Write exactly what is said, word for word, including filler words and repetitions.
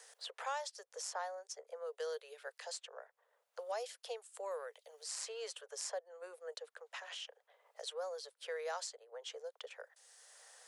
Surprised at the silence and immobility of her customer, the wife came forward and was seized with a sudden movement of compassion, as well as of curiosity when she looked at her.